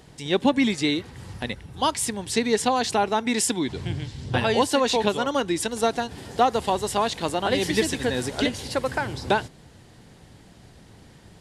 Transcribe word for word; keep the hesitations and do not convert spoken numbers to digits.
yapabileceği hani maksimum seviye savaşlardan birisi buydu. Hani o savaşı kazanamadıysanız zor. Zaten daha da fazla savaş kazanamayabilirsiniz ne yazık ki. Alexis'e bakar mısın? Ben